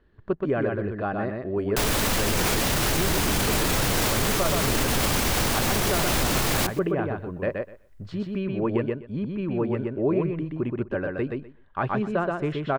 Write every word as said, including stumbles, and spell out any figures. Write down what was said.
உற்பத்தியாளர்களுக்கான OS அடிப்படையாக கொண்ட GPON, இபிஓஎன், ONT குறிப்பு தளத்தை அஹிசா சேஷ்னா